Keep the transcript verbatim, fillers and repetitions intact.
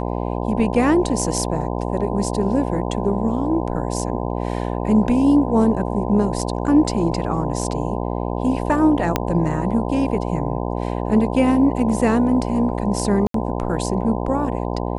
He began to suspect that it was delivered to the wrong person, and being one of the most untainted honesty, he found out the man who gave it him, and again examined him concerning the person who brought it.